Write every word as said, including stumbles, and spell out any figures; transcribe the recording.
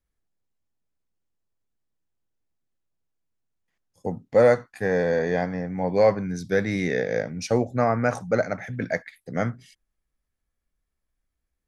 خد بالك، آه، يعني الموضوع بالنسبة لي آه، مشوق نوعا ما. خد بالك، أنا بحب الأكل تمام.